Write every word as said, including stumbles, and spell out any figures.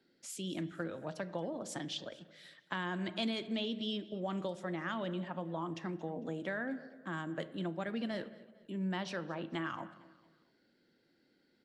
see improve? What's our goal essentially? Um, and it may be one goal for now and you have a long-term goal later. Um, but you know, what are we going to measure right now?